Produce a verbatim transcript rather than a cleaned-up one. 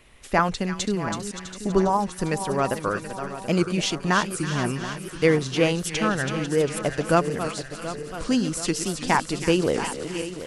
Fountain Toombs, who belongs to Mister Rutherford, and if you should not see him, there is James Turner, who lives at the Governor's. Please to see Captain Bailiff.